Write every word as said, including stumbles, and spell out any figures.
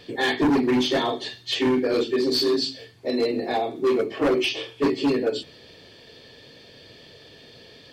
actively reached out to those businesses, and then um, we've approached fifteen of those.